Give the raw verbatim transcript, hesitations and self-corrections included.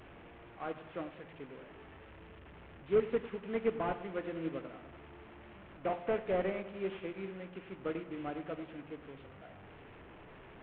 आज चौंसठ किलो है। जेल से छूटने के बाद भी वजन नहीं बढ़ रहा। डॉक्टर कह रहे हैं कि ये शरीर में किसी बड़ी बीमारी का भी संकेत हो सकता है।